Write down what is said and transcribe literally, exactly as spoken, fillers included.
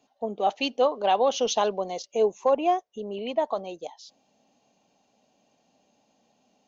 Junto a Fito grabó sus álbumes "Euforia" y "Mi vida con ellas".